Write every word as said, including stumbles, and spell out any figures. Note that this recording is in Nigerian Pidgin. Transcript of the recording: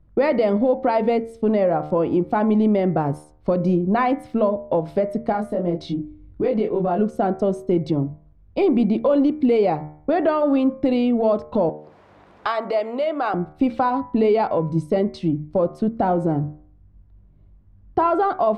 where dem hold private funeral for im family members for di ninth floor of Vertical Cemetery wey dey overlook Santos Stadium. Im be di only player wey don win three World Cup and dem name am FIFA Player of the Century for two thousand. Thousands of